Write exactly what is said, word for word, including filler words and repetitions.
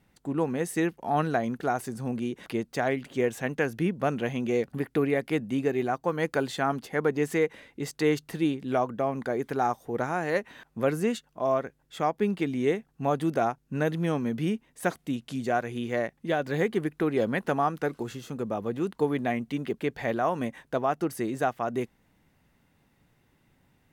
स्कूलों में सिर्फ ऑनलाइन क्लासेस होंगी कि चाइल्ड केयर सेंटर्स भी बंद रहेंगे। विक्टोरिया के दीगर इलाकों में कल शाम छह बजे से स्टेज थ्री लॉकडाउन का इतलाक हो रहा है। वर्जिश और शॉपिंग के लिए मौजूदा नरमियों में भी सख्ती की जा रही है। याद रहे कि विक्टोरिया में तमाम तर कोशिशों के बावजूद कोविड नाइन्टीन के फैलाव में तवातुर से इजाफा देख